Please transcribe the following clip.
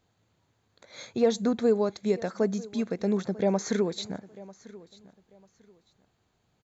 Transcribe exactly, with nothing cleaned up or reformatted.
Я жду твоего ответа. Охладить пиво это нужно прямо срочно.